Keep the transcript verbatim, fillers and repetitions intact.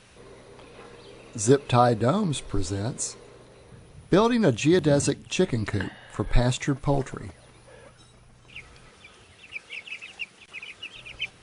Zip Tie Domes presents Building a Geodesic Chicken Coop for Pastured Poultry.